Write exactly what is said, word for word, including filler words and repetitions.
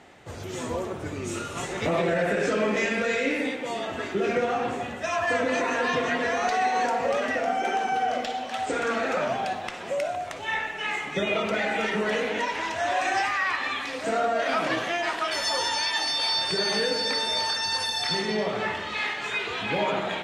Okay, show them hands, ladies. Look up. Turn right up. Don't come back to the break. Turn right up. Judges, give me one. One.